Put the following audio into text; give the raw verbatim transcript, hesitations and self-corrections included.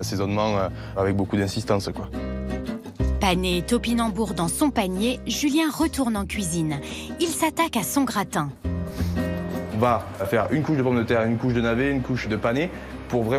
Assaisonnement euh, avec beaucoup d'insistance, quoi. Pané topinambour dans son panier, Julien retourne en cuisine. Il s'attaque à son gratin. On va faire une couche de pommes de terre, une couche de navet, une couche de pané pour vraiment